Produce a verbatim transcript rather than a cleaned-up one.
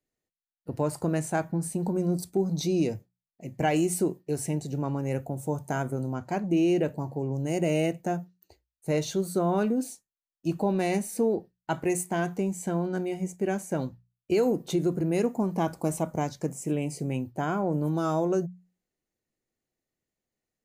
Eu posso começar com cinco minutos por dia. Para isso, eu sento de uma maneira confortável numa cadeira, com a coluna ereta, fecho os olhos e começo a prestar atenção na minha respiração. Eu tive o primeiro contato com essa prática de silêncio mental numa aula